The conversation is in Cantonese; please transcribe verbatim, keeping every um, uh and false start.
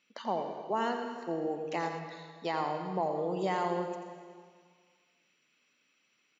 銅灣附近有無幼稚